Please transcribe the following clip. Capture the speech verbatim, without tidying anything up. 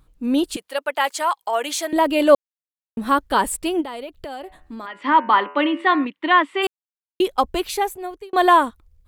मी चित्रपटाच्या ऑडिशनला गेलो तेव्हा कास्टिंग डायरेक्टर माझा बालपणीचा मित्र असेल ही अपेक्षाच नव्हती मला.